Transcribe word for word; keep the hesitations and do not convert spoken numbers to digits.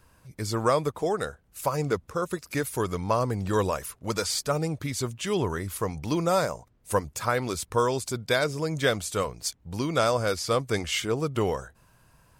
is around the corner. Find the perfect gift for the mom in your life with a stunning piece of jewelry from Blue Nile. From timeless pearls to dazzling gemstones, Blue Nile has something she'll adore.